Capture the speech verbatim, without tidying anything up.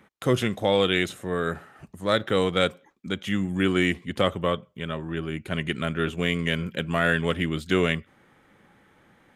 coaching qualities for Vlatko that that you really you talk about, you know, really kind of getting under his wing and admiring what he was doing.